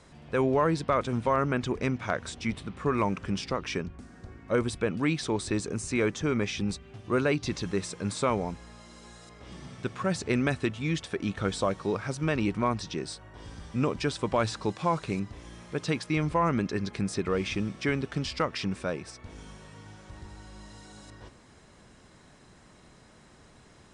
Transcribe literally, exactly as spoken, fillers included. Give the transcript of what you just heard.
There were worries about environmental impacts due to the prolonged construction, overspent resources and C O two emissions related to this, and so on. The press-in method used for EcoCycle has many advantages, not just for bicycle parking, but takes the environment into consideration during the construction phase.